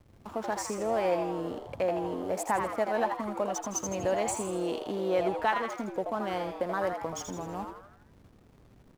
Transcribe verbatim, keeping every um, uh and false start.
Ha sido el, el establecer relación con los consumidores y, y educarles un poco en el tema del consumo, ¿no?